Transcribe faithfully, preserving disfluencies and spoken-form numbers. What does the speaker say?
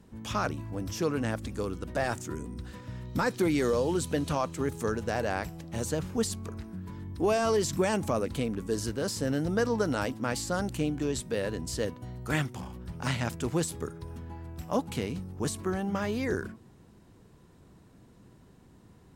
potty when children have to go to the bathroom. My three-year-old has been taught to refer to that act as a whisper. Well, his grandfather came to visit us, and in the middle of the night, my son came to his bed and said, "Grandpa, I have to whisper." "Okay, whisper in my ear."